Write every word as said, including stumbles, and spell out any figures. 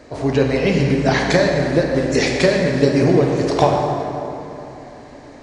وفي جميعه بالأحكام بالإحكام الذي هو الإتقان.